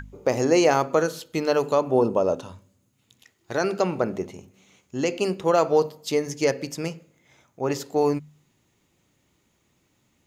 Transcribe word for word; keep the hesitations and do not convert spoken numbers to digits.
पहले यहाँ पर स्पिनरों का बोलबाला था, रन कम बनते थे, लेकिन थोड़ा बहुत चेंज किया पिच में और इसको